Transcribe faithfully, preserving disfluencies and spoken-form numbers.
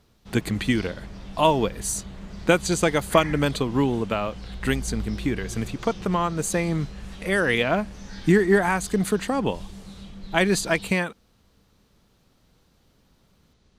the computer. Always. That's just like a fundamental rule about drinks and computers. And if you put them on the same area, you're, you're asking for trouble. I just, I can't